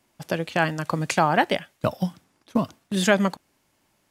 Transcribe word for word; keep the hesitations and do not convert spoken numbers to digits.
att Ukraina kommer klara det? Ja, tror jag. Du tror att man